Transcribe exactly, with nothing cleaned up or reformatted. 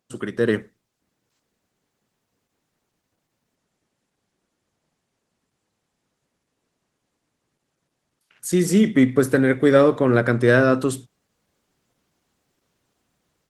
su criterio. Sí, sí, y pues tener cuidado con la cantidad de datos